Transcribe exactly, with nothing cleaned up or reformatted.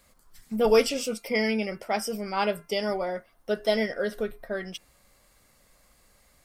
The waitress was carrying an impressive amount of dinnerware, but then an earthquake occurred and